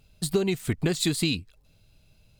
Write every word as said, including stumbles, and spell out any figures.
Dhoni fitness చూసి